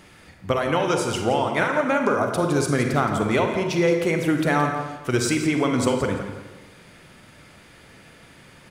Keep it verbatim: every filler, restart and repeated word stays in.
But I know this is wrong. And I remember, I've told you this many times, when the L P G A came through town for the C P Women's Opening,